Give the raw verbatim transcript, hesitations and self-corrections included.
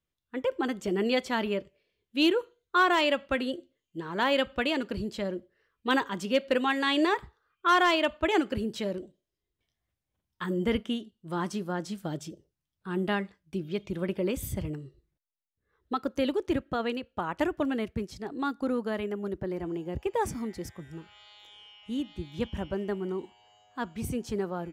అంటే మన జనన్యాచార్యర్. వీరు ఆరాయిరప్పడి నాలాయిరప్పడి అనుగ్రహించారు. మన అజిగే పెరుమాళ్ నాయనార్ ఆరాయిరప్పడి అనుగ్రహించారు. అందరికీ వాజి వాజి వాజి ఆండాళ్ దివ్య తిరువడిగళే శరణం. మాకు తెలుగు తిరుప్పావైని పాట రూపంలో నేర్పించిన మా గురువు గారైన మునిపల్లి రమణి గారికి దాసోహం చేసుకుంటున్నాం. ఈ దివ్య ప్రబంధమును అభ్యసించిన వారు